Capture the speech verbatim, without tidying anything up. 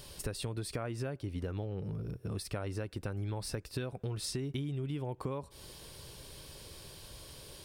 Station d'Oscar Isaac, évidemment, euh, Oscar Isaac est un immense acteur, on le sait, et il nous livre encore